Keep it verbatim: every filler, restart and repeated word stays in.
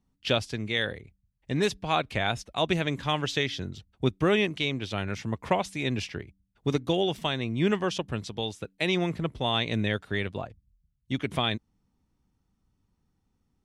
Justin Gary. In this podcast, I'll be having conversations with brilliant game designers from across the industry with a goal of finding universal principles that anyone can apply in their creative life. You could find